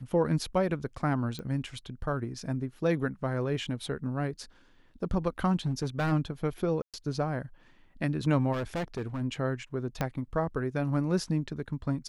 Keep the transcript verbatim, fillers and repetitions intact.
For in spite of the clamors of interested parties and the flagrant violation of certain rights, the public conscience is bound to fulfill its desire, and is no more affected when charged with attacking property than when listening to the complaints